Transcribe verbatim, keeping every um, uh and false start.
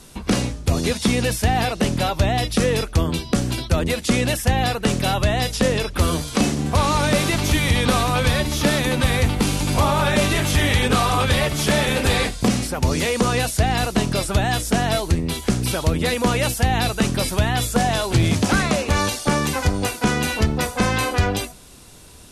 До дівчини серденька вечірком, до дівчини серденька вечірком. Ой, дівчино, відчини, ой, дівчино, відчини. Своє й моє серденько звесели, своє й моє серденько звесели.